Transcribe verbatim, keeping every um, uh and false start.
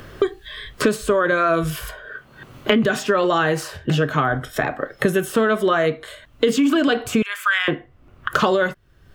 to sort of industrialize jacquard fabric. Because it's sort of like, it's usually like two different color